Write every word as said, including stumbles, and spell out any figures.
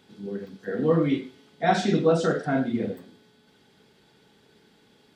Lord in prayer. Lord, we ask you to bless our time together.